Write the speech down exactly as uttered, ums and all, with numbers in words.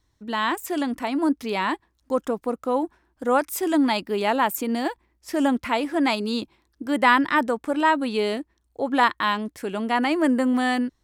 जेब्ला सोलोंथाय मन्थ्रिया गथ'फोरखौ र'ट सोलोंनाय गैयालासेनो सोलोंथाय होनायनि गोदान आदबफोर लाबोयो, अब्ला आं थुलुंगानाय मोनदोंमोन।